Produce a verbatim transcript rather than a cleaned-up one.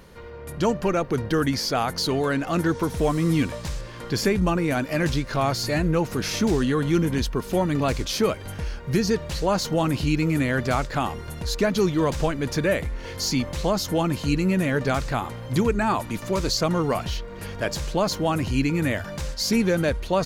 Don't put up with dirty socks or an underperforming unit. To save money on energy costs and know for sure your unit is performing like it should, visit plus one heating and air dot com. Schedule your appointment today. See plus one heating and air dot com. Do it now before the summer rush. That's plus one heating and air. See them at plus